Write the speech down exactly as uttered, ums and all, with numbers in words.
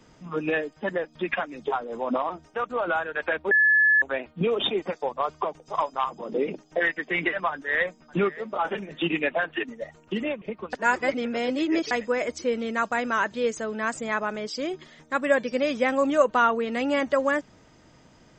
လည်းဆက်လက်ပြစ်ခတ်နေကြတယ်ပေါ့နော်တောက်တော့လာတော့တိုက်ပွဲမြို့ရှိတဲ့ပေါ့နော်ကောက်အောင်တာပေါ့လေအဲဒီတင်ထဲမှာလည်းမြို့တွင်းပါတဲ့ကြီးတွေနဲ့တန်းပြနေတယ်ဒီနေ့ခေတ်ကလာကနေမယ်နေ့နေ့တိုက်ပွဲအခြေအနေနောက်ပိုင်းမှာအပြည့်အစုံနားဆင်ရပါမယ်ရှင်နောက်ပြီးတော့ဒီကနေ့ရန်ကုန်မြို့အပါအဝင်နိုင်ငံတော်ဝန်